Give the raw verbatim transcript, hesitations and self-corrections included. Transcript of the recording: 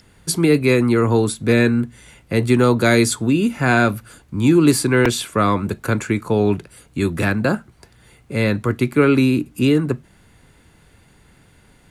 It's me again, your host Ben. And you know, guys, we have new listeners from the country called Uganda, and particularly in the